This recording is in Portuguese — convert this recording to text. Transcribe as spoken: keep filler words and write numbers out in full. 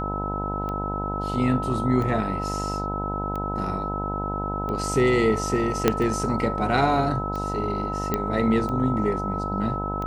quinhentos mil reais. Tá. Você, você, certeza que você não quer parar? Você, você vai mesmo no inglês mesmo, né?